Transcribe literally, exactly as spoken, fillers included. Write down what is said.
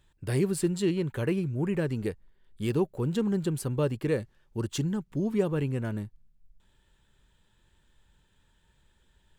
தயவு செஞ்சு என் கடையை மூடிடாதீங்க. ஏதோ கொஞ்சம் நெஞ்சம் சம்பாதிக்கிற ஒரு சின்ன பூ வியாபாரிங்க நானு.